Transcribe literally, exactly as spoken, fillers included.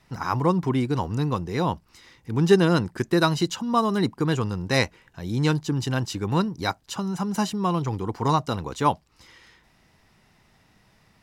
아무런 불이익은 없는 건데요. 문제는 그때 당시 천만 원을 입금해 줬는데 이 년쯤 지난 지금은 약 천삼백사십만 원 정도로 불어났다는 거죠.